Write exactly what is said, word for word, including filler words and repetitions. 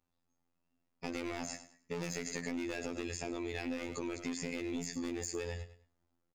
Además, es la sexta candidata del estado Miranda en convertirse en Miss Venezuela.